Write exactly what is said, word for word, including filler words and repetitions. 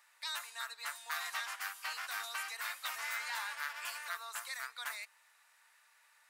Caminar bien buena y todos quieren con ella, y todos quieren con ella.